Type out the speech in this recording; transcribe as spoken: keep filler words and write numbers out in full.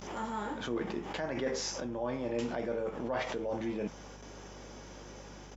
Uh-huh. So it, it kind of gets annoying, and then I gotta rush the laundry then.